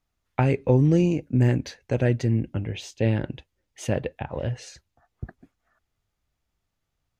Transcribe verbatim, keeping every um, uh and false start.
"I only meant that I didn't understand," said Alice.